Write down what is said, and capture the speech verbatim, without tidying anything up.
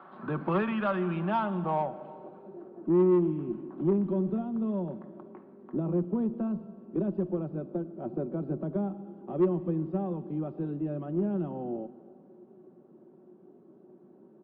de poder ir adivinando y, y encontrando las respuestas. Gracias por acertar, acercarse hasta acá. Habíamos pensado que iba a ser el día de mañana o...